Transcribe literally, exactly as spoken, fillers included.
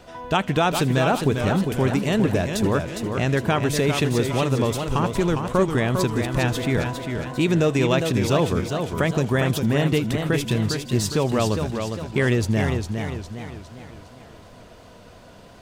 Doctor Dobson met up with him toward the end of that tour, and their conversation was one of the most popular programs of this past year. Even though the election is over, Franklin Graham's mandate to Christians is still relevant. Here it is now.